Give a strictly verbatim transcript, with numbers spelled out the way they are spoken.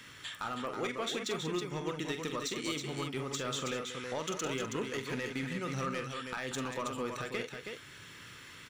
আর আমরা ওই পাশে যে হলুদ ভবনটি দেখতে পাচ্ছি এই ভবনটি হচ্ছে আসলে অডিটোরিয়াম রুম। এখানে বিভিন্ন ধরনের আয়োজন করা হয়ে থাকে।